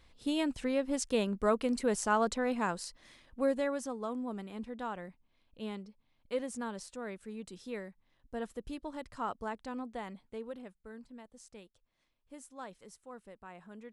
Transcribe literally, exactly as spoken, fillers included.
He and three of his gang broke into a solitary house where there was a lone woman and her daughter, and it is not a story for you to hear, but if the people had caught Black Donald then, they would have burned him at the stake. His life is forfeit by a hundred